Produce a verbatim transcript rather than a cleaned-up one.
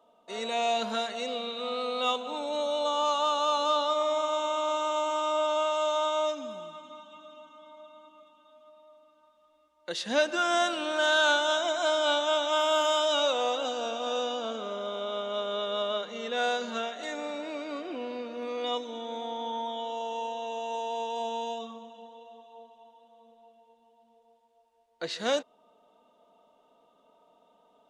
إله إلا الله أشهد أن لا إله إلا الله أشهد